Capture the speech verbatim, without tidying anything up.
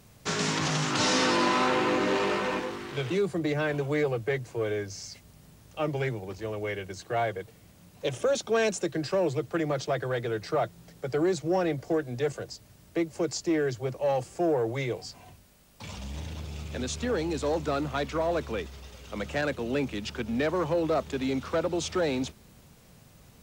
The view from behind the wheel of Bigfoot is unbelievable, is the only way to describe it. At first glance, the controls look pretty much like a regular truck, but there is one important difference. Bigfoot steers with all four wheels. And the steering is all done hydraulically. A mechanical linkage could never hold up to the incredible strains